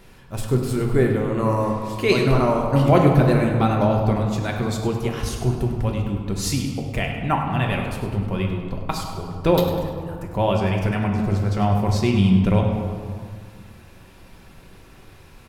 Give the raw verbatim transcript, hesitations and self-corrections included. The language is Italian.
Ascolto solo quello, non ho... Che io non, ho... non voglio cadere nel banalotto, non dice dai cosa ascolti, ah, ascolto un po' di tutto. Sì, ok, no, non è vero che ascolto un po' di tutto, ascolto determinate cose. Ritorniamo al discorso che facevamo forse in intro.